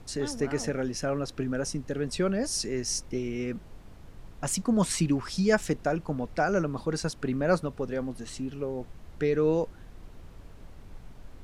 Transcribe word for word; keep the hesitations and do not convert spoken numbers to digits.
este, oh, wow. que se realizaron las primeras intervenciones, este, así como cirugía fetal como tal, a lo mejor esas primeras no podríamos decirlo, pero